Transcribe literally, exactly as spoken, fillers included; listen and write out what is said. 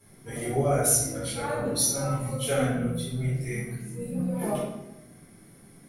Na Yowasi ashaka gusana igicaniro cy'Uwiteka